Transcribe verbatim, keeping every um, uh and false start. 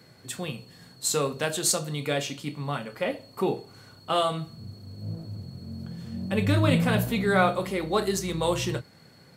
between. So that's just something you guys should keep in mind, okay? Cool. Um, and a good way to kind of figure out, okay, what is the emotion